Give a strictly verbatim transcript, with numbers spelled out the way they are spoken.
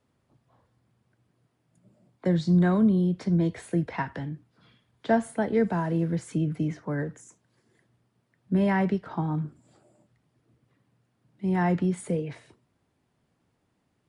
There's no need to make sleep happen. Just let your body receive these words. May I be calm. May I be safe.